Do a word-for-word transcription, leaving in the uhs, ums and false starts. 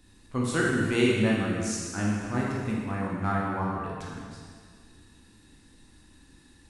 From certain vague memories, I'm inclined to think my own nine wandered at times.